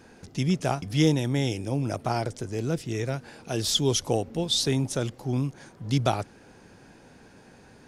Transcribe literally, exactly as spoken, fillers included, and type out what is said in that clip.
attività viene meno una parte della fiera al suo scopo senza alcun dibattito.